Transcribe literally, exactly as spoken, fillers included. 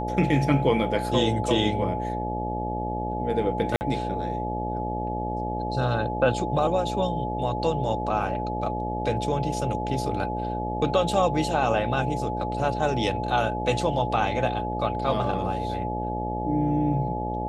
ต้องเรียนช่างกลก่อนจะจเข้าริงจเข้าริง ดีกว่าไม่ได้แบบเป็นเทคนิคอะไรครับใช่แต่ชุบาสว่าช่วงมต้นมปลายอะแบบเป็นช่วงที่สนุกที่สุดละคุณต้นชอบวิชาอะไรมากที่สุดครับถ้าถ้าเรียนอ่าเป็นช่วงมปลายก็ได้อ่ะก่อนเข้ามหาเอ่อลัยอะไรเงี้ยอืม